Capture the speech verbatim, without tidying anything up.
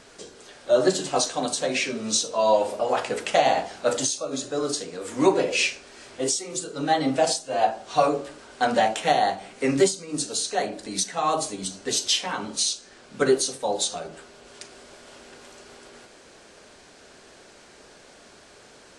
Uh, littered has connotations of a lack of care, of disposability, of rubbish. It seems that the men invest their hope and their care in this means of escape, these cards, these, this chance, but it's a false hope.